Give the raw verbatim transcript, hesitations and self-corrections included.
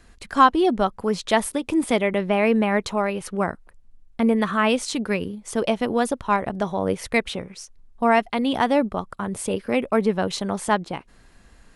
To copy a book was justly considered a very meritorious work, and in the highest degree so if it was a part of the Holy Scriptures, or of any other book on sacred or devotional subject.